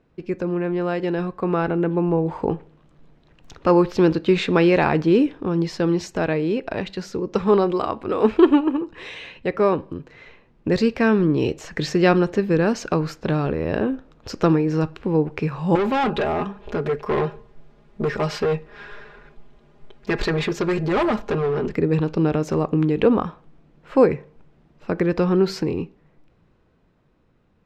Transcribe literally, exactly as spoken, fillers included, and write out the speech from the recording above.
díky tomu neměla jediného komára nebo mouchu. Pavouci mě totiž mají rádi, oni se o mě starají a ještě se u toho nadlápnou. Jako neříkám nic, když se dělám na ty videa z Austrálie, co tam mají za pavouky, hovada, tak jako bych asi... Já přemýšlím, co bych dělala v ten moment, kdybych na to narazila u mě doma. Fuj, fakt je to hnusný.